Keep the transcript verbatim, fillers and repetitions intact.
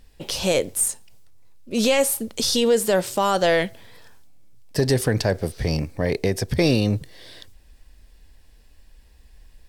kids. Yes, he was their father. It's a different type of pain, right? It's a pain,